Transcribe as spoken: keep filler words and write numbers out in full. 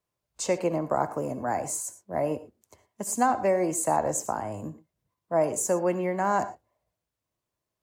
chicken and broccoli and rice, right? It's not very satisfying, right? So when you're not